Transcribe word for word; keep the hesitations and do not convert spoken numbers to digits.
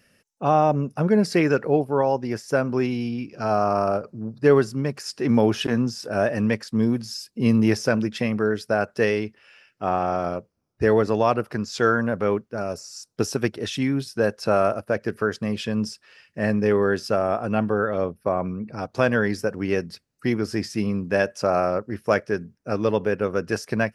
Um, I'm going to say that overall the assembly, uh, there was mixed emotions uh, and mixed moods in the assembly chambers that day. Uh, there was a lot of concern about uh, specific issues that uh, affected First Nations, and there was uh, a number of um, uh, plenaries that we had previously seen that uh, reflected a little bit of a disconnect